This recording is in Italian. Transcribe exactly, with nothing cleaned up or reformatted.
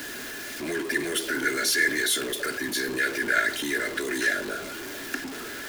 Molti mostri della serie sono stati disegnati da Akira Toriyama.